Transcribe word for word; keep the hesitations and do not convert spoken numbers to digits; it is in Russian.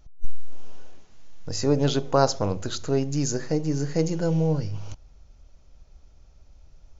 Но сегодня же пасмурно, ты что, иди, заходи, заходи домой.